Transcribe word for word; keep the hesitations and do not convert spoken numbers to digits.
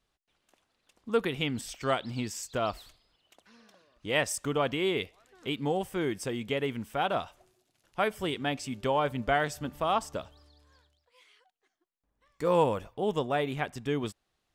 Look at him strutting his stuff. Yes, good idea. Eat more food so you get even fatter. Hopefully it makes you die of embarrassment faster. God, all the lady had to do was